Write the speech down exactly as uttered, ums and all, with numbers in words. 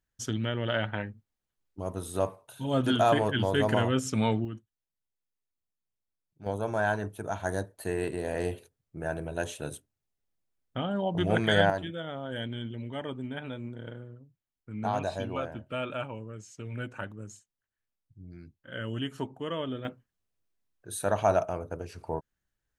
بس المال ولا اي حاجه. ما بالظبط. هو ده الف... بتبقى م- الفكره معظمها بس موجود. معظمها يعني بتبقى حاجات ايه إيه، يعني ملهاش لازمة. اه هو بيبقى المهم كلام يعني كده يعني لمجرد ان احنا ن... قعدة نمشي حلوة الوقت يعني. بتاع القهوه بس ونضحك بس. مم. آه وليك في الكوره ولا لا؟ الصراحة لا، ما بتابعش كورة.